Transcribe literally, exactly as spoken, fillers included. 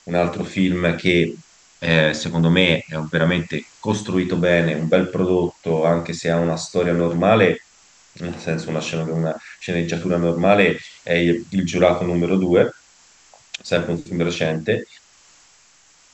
un altro film che eh, secondo me è veramente costruito bene, un bel prodotto, anche se ha una storia normale, nel senso una, scena- una sceneggiatura normale, è Il, Il giurato numero due, sempre un film recente,